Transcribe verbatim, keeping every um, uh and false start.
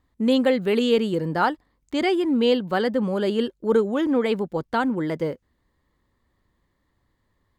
நீங்கள் வெளியேறியிருந்தால், திரையின் மேல் வலது மூலையில் ஒரு உள்நுழைவு பொத்தான் உள்ளது.